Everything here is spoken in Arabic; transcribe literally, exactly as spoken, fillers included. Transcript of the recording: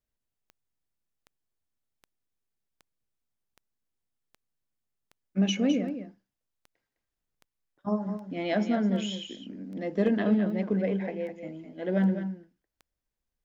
مشوية. اه يعني اصلا مش نادرا قوي ما بناكل باقي الحاجات، يعني غالبا